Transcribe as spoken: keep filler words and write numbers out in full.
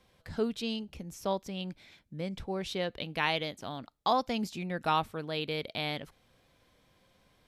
coaching, consulting, mentorship, and guidance on all things junior golf related. And